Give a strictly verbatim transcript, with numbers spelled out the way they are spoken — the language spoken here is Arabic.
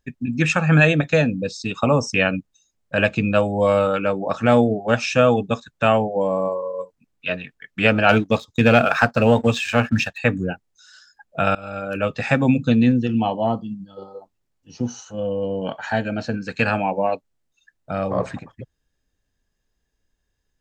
بتجيب شرح من اي مكان بس خلاص يعني. لكن لو لو اخلاقه وحشه والضغط بتاعه آه، يعني بيعمل عليك ضغط وكده، لا حتى لو هو كويس في الشرح مش هتحبه يعني. آه لو تحب ممكن ننزل مع بعض ن- نشوف آه حاجه مثلا نذاكرها مع بعض، آه وفي خلاص.